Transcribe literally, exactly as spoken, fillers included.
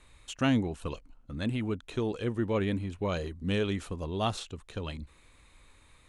strangle Philip, and then he would kill everybody in his way merely for the lust of killing.